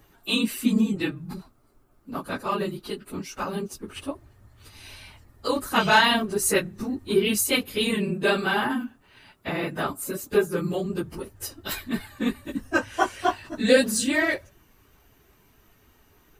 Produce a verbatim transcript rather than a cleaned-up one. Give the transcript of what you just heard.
infini de boue. Donc encore le liquide, comme je parlais un petit peu plus tôt. Au travers de cette boue, il réussit à créer une demeure euh, dans cette espèce de monde de boîte. Le dieu